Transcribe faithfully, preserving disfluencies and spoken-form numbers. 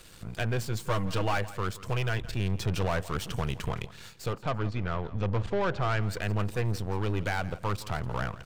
And this is from July first, twenty nineteen to July first, twenty twenty. So it covers, you know, the before times and when things were really bad the first time around.